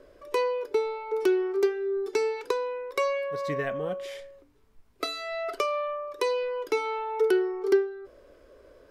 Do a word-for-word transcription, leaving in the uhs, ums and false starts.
Let's do that much.